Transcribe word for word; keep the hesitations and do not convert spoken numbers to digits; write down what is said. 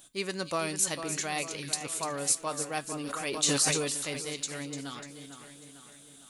Even the bones had been dragged into the forest by the ravening creatures who had fed there during the night.